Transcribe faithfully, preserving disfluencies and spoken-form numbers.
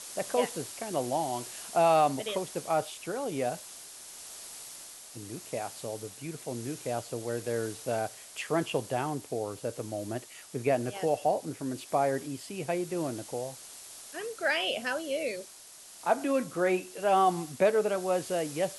That coast yeah. is kind of long. Um, the coast of Australia, Newcastle, the beautiful Newcastle, where there's uh, torrential downpours at the moment. We've got Nicole yes. Halton from Inspired E C. How you doing, Nicole? I'm great. How are you? I'm doing great. Um, better than I was uh, yesterday.